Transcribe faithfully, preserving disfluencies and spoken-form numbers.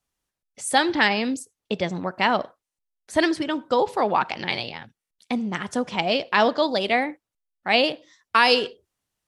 Sometimes it doesn't work out. Sometimes we don't go for a walk at nine a.m. and that's okay. I will go later, right? I